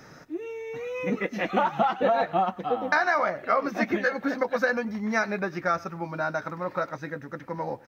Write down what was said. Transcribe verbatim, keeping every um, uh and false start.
Anyway, I was thinking that because my cousin and Yin and the Jicasa to woman and I can look like a second to come over.